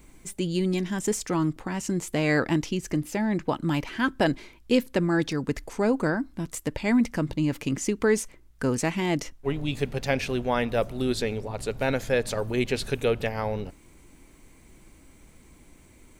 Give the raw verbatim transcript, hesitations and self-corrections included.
The union has a strong presence there, and he's concerned what might happen if the merger with Kroger, that's the parent company of King Soopers, goes ahead. We, we could potentially wind up losing lots of benefits. Our wages could go down.